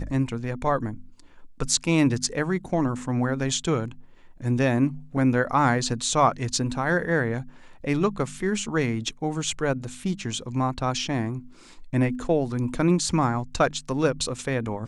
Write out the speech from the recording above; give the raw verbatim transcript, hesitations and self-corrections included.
to enter the apartment, but scanned its every corner from where they stood, and then, when their eyes had sought its entire area, a look of fierce rage overspread the features of Ma Ta Shang, and a cold and cunning smile touched the lips of Feodor.